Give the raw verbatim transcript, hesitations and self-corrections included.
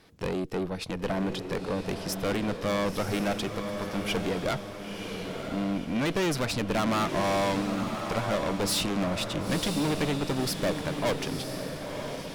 tej, tej właśnie dramy, czy tego, tej historii, no to trochę inaczej to potem przebiega. No i to jest właśnie drama o trochę o bezsilności. No czyli mówię tak, jakby to był spektakl, o czymś.